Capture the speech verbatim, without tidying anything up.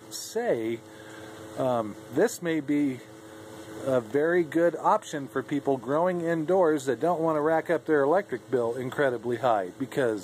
say, um, this may be a very good option for people growing indoors that don't want to rack up their electric bill incredibly high, because